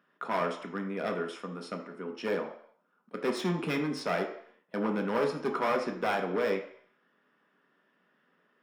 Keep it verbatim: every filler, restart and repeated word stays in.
cars to bring the others from the Sumterville jail. But they soon came in sight, and when the noise of the cars had died away,